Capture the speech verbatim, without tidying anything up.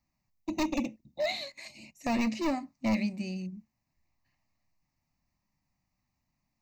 Ça aurait pu, hein. Il y avait des...